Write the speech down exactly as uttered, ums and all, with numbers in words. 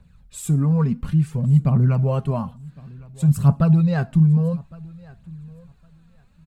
selon les prix fournis par le laboratoire. Ce ne sera pas donné à tout le monde